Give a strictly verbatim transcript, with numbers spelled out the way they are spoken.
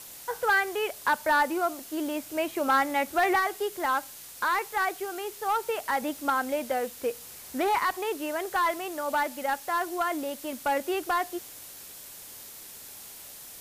Most wanted अपराधियों की list में शुमार नटवरलाल के खिलाफ आठ राज्यों में सौ से अधिक मामले दर्ज थे। वह अपने जीवन काल में नौ बार गिरफ्तार हुआ, लेकिन पड़ती एक बार की